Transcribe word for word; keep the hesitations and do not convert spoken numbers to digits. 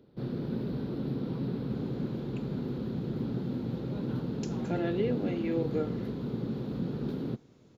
королева юга